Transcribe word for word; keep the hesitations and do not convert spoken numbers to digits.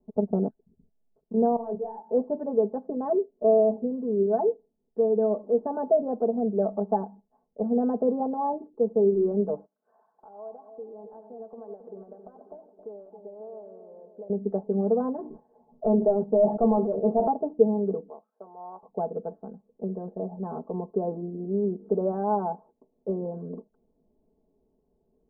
persona. No, ya, ese proyecto final es individual, pero esa materia, por ejemplo, o sea, es una materia anual que se divide en dos. Ahora estoy haciendo como la primera parte, que es de planificación urbana. Entonces, como que esa parte sí es en grupo, somos cuatro personas. Entonces, nada, como que ahí crea, eh,